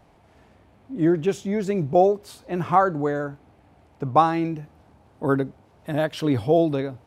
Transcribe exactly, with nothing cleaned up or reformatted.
You're just using bolts and hardware to bind or to actually hold a